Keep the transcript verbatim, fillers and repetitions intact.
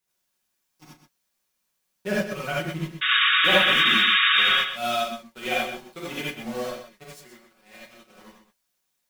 Yeah, but I'm happy to yeah, um, but yeah, we'll certainly get more.